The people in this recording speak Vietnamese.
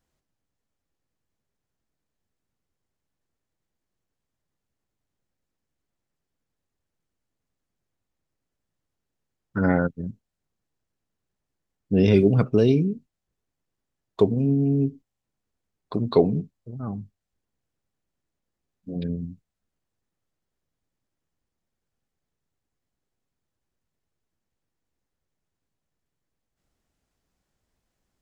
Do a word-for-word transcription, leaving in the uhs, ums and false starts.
À, vậy thì cũng hợp lý, cũng cũng cũng đúng không? Ừ.